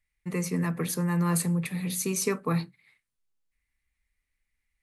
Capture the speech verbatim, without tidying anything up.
Si una persona no hace mucho ejercicio, pues